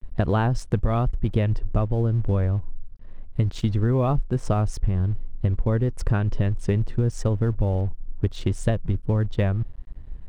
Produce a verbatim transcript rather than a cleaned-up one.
At last the broth began to bubble and boil, and she drew off the saucepan and poured its contents into a silver bowl, which she set before Jem.